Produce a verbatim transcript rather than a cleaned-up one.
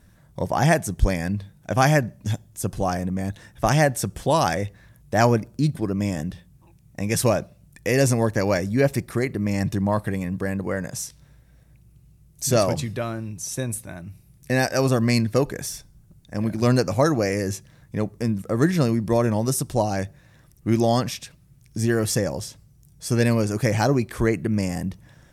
Well, if I had supply, if I had supply and demand, if I had supply, that would equal demand. And guess what? It doesn't work that way. You have to create demand through marketing and brand awareness. So that's what you've done since then. And that, that was our main focus. And yeah. we learned that the hard way is, you know, and originally we brought in all the supply. We launched zero sales. So then it was, okay, how do we create demand